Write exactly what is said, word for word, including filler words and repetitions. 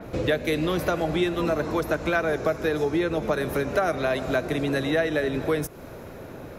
ya que no estamos viendo una respuesta clara de parte del gobierno para enfrentar la, la criminalidad y la delincuencia.